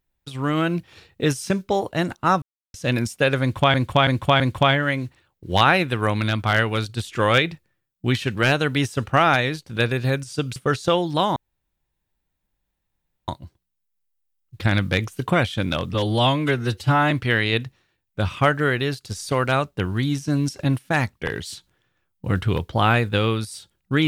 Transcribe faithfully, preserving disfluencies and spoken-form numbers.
ruin is simple and obvious. And instead of inquiring, inquiring, inquiring, inquiring why the Roman Empire was destroyed, we should rather be surprised that it had subsisted for so long. Kind of begs the question, though. The longer the time period, the harder it is to sort out the reasons and factors, or to apply those